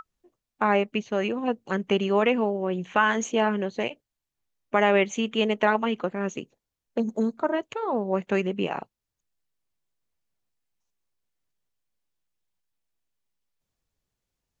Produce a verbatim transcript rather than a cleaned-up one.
a episodios a- anteriores o a infancias, no sé, para ver si tiene traumas y cosas así. ¿Es, es correcto o estoy desviada?